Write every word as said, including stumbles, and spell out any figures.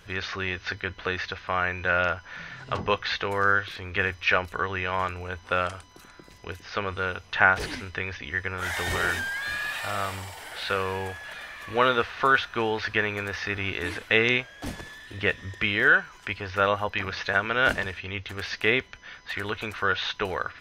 Obviously, it's a good place to find uh, a bookstore so you can get a jump early on with uh, with some of the tasks and things that you're going to need to learn. Um, so, one of the first goals of getting in the city is A, get beer, because that'll help you with stamina, and if you need to escape, so you're looking for a store.